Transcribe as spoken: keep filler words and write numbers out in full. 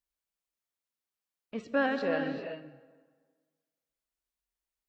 Aspersion.